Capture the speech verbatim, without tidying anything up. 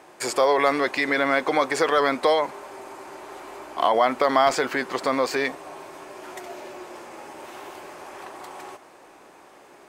Se está doblando aquí, miren, ve como aquí se reventó. Aguanta más el filtro estando así.